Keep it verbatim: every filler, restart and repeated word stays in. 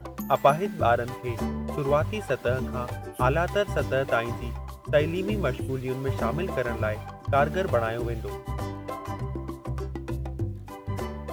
अपाहिज ॿारनि खे शुरूआती सतह खां आलातर सतह ताईं जी तइलीमी मश्गूलियुनि में शामिल करण लाइ कारगर बणायो वेंदो।